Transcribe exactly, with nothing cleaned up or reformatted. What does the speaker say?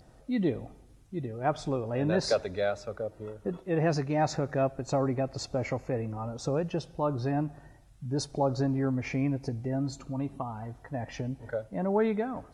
You do. You do, absolutely. And, and that's this, got the gas hookup here? It, it has a gas hookup. It's already got the special fitting on it. So it just plugs in. This plugs into your machine. It's a D I N S twenty-five connection. Okay. And away you go.